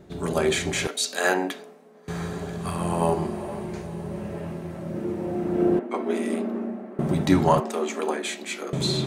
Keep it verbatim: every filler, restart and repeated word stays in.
relationships end. Um, but we, we do want those relationships.